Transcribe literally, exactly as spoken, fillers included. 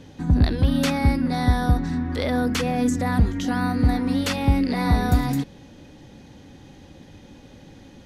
Let me in now. Bill Gates, Donald Trump, let me in now.